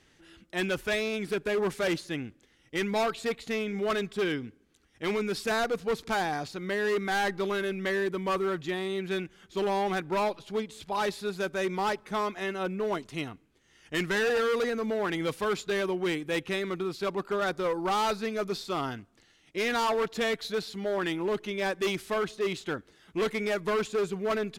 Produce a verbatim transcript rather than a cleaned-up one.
and the things that they were facing. In Mark sixteen, one and two, and when the Sabbath was past, Mary Magdalene and Mary the mother of James and Salome had brought sweet spices that they might come and anoint him. And very early in the morning, the first day of the week, they came into the sepulchre at the rising of the sun. In our text this morning, looking at the first Easter, looking at verses one and